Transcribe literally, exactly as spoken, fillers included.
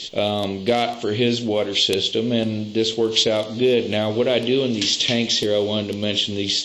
um, got for his water system, and this works out good. Now, what I do in these tanks here, I wanted to mention these